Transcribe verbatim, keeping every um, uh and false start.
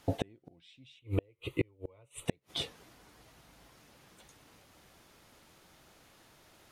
implantés au Chichimec et aux Aztèques.